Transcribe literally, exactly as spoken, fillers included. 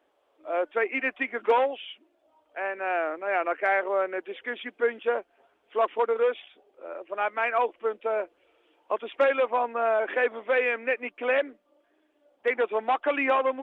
Uh, twee identieke goals. En uh, nou ja, dan krijgen we een discussiepuntje vlak voor de rust. Uh, vanuit mijn oogpunt uh, had de speler van uh, G V V hem net niet klem. Ik denk dat we Makkeli hadden